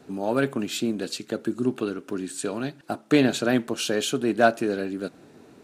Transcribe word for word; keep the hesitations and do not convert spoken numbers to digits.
muovere con i sindaci, capigruppo dell'opposizione, appena sarà in possesso dei dati della rilevazione.